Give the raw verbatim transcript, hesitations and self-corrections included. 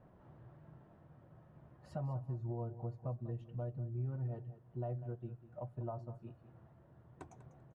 Some of his work was published by the Muirhead Library of Philosophy.